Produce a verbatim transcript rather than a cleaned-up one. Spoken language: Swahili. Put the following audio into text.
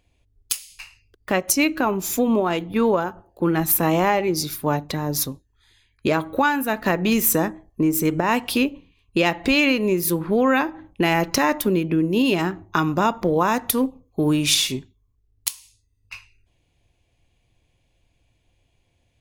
Katika mfumo wa jua kuna sayari zifuatazo. Ya kwanza kabisa ni Zebaki, ya pili ni Zuhura na ya tatu ni Dunia ambapo watu huishi.